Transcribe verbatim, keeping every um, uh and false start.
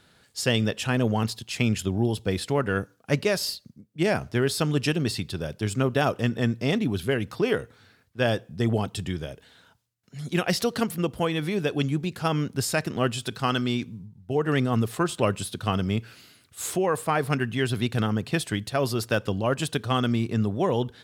saying that China wants to change the rules-based order, I guess, yeah, there is some legitimacy to that. There's no doubt. And and Andy was very clear that they want to do that. You know, I still come from the point of view that when you become the second largest economy, bordering on the first largest economy, four or five hundred years of economic history tells us that the largest economy in the world